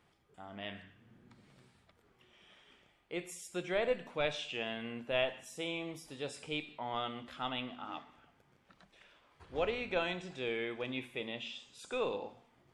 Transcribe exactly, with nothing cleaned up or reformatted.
Amen. It's the dreaded question that seems to just keep on coming up. What are you going to do when you finish school?